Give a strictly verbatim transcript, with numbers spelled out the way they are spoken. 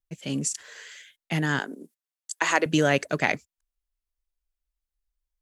things. And um, I had to be like, okay,